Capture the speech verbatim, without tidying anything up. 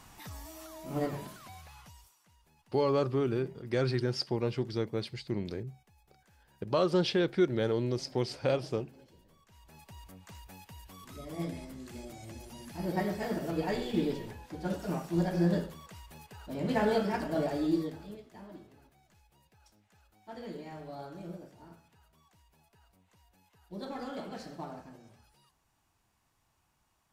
Aynen. Bu aralar böyle gerçekten spordan çok uzaklaşmış durumdayım. E, Bazen şey yapıyorum yani onunla spor sayarsan.他就他就他就整个 V I E 就行了，就正正好符合他身份。也为啥说要给他整个 V I E 是因为单位里面，他这个里面我没有那个啥，我这块都有两个神话了，看见没有？